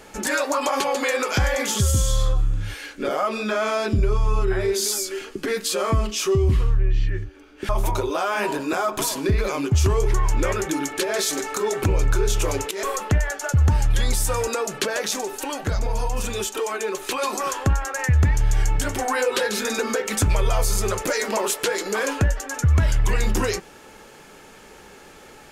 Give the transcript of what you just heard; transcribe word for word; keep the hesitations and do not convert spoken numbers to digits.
Deal with my homie and them angels. Now I'm not new to this, bitch, I'm true. I fuck a lie and deny, pussy nigga, I'm the truth. Known to do the dash in the coupe, blowing good, strong gas. You ain't sold no bags, you a fluke. Got more hoes in your story than a fluke. Dip a real legend in the making, took my losses and I paid my respect, man. Green brick.